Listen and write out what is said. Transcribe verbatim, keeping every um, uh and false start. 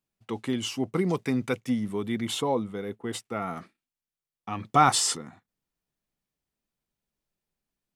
to che il suo primo tentativo di risolvere questa impasse